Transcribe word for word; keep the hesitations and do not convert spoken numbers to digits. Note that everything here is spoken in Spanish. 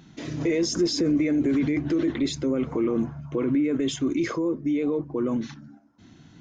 Es descendiente directo de Cristóbal Colón, por vía de su hijo Diego Colón.